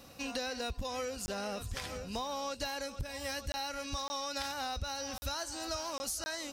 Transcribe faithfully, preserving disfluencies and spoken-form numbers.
دل پرزخم، ما در پی درمان ابوالفضل حسین